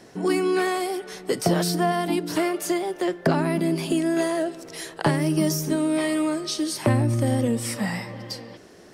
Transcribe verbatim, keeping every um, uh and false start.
We met, the touch that he planted, the garden he left. I guess the rain was just half that effect.